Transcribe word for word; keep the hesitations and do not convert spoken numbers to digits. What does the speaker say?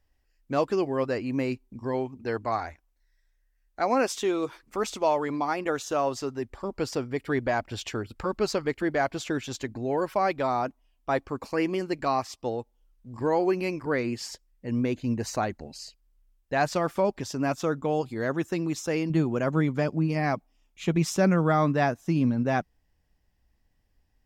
milk of the world, that you may grow thereby. I want us to, first of all, remind ourselves of the purpose of Victory Baptist Church. The purpose of Victory Baptist Church is to glorify God by proclaiming the gospel, growing in grace, and making disciples. That's our focus, and that's our goal here. Everything we say and do, whatever event we have, should be centered around that theme and that